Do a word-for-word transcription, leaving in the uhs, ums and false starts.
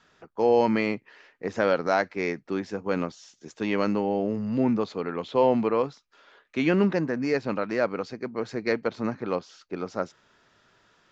come, esa verdad que tú dices, bueno, s- estoy llevando un mundo sobre los hombros, que yo nunca entendí eso en realidad, pero sé que, pues, sé que hay personas que los, que los hacen.